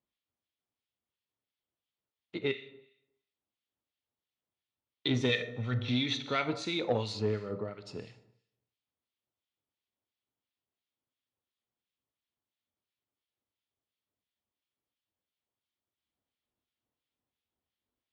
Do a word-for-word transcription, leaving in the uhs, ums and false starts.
It, is it reduced gravity or zero gravity?